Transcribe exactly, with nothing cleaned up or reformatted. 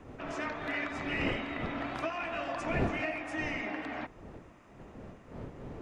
Champions League Final twenty eighteen.